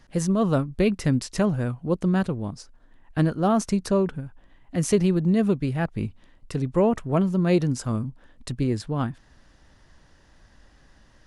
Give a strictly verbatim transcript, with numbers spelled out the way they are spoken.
His mother begged him to tell her what the matter was, and at last he told her, and said he would never be happy till he brought one of the maidens home to be his wife.